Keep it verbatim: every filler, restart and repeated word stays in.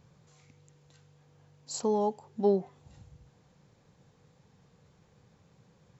слог бу